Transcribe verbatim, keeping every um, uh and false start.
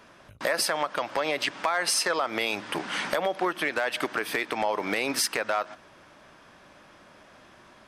Essa é uma campanha de parcelamento. É uma oportunidade que o prefeito Mauro Mendes quer dar